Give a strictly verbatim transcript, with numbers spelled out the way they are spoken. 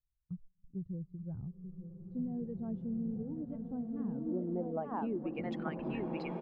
retorted Ralph, to know that I shall need all that I have when men like you begin to like you begin.